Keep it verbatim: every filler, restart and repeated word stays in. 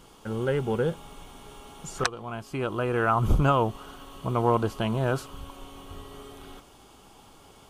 I labeled it so that when I see it later I'll know what in the world this thing is.